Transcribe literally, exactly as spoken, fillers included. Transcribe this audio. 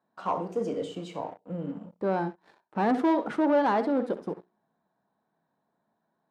考虑自己的需求。嗯，对，反正说说回来就是总总。